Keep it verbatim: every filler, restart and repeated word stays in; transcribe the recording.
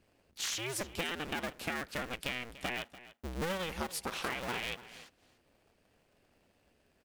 she's again another character in the game that really helps to highlight